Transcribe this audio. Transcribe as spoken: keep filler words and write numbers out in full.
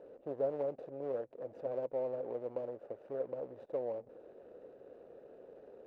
He then went to Newark and sat up all night with the money for fear it might be stolen.